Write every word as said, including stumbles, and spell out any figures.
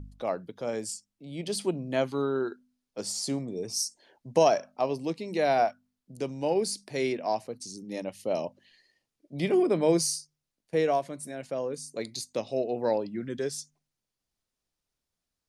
guard because you just would never assume this. But I was looking at the most paid offenses in the N F L. Do you know who the most paid offense in the N F L is? Like, just the whole overall unit is?